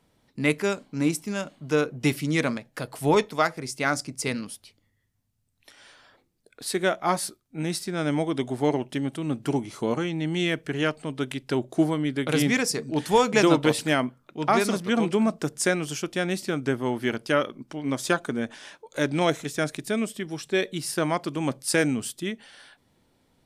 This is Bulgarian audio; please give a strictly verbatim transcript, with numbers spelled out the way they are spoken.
Нека наистина да дефинираме какво е това християнски ценности. Сега аз наистина не мога да говоря от името на други хора и не ми е приятно да ги тълкувам и да ги Разбира се, от твоя гледна да обяснявам. Аз разбирам точка. Думата ценност, защото тя наистина девалвира. Тя навсякъде. Едно е християнски ценности, въобще и самата дума ценности